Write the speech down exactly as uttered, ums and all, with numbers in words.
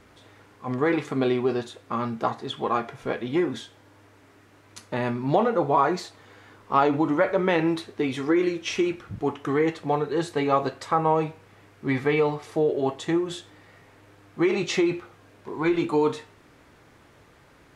I'm really familiar with it, and that is what I prefer to use. Um, monitor wise, I would recommend these really cheap but great monitors. They are the Tannoy Reveal four oh twos. Really cheap but really good.